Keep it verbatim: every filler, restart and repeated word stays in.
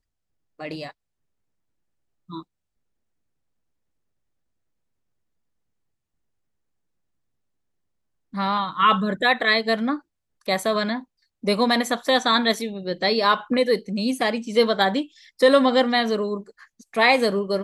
बढ़िया। हाँ। हाँ, आप भरता ट्राई करना कैसा बना है। देखो, मैंने सबसे आसान रेसिपी बताई, आपने तो इतनी सारी चीजें बता दी। चलो, मगर मैं जरूर ट्राई जरूर